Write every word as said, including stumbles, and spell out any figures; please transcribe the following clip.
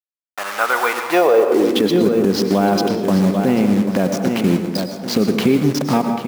And another way to do it is just with this last final thing, that's the cadence. So the cadence op